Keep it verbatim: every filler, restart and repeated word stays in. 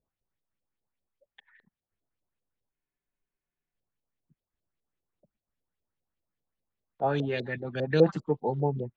Oh iya, gado-gado cukup umum ya.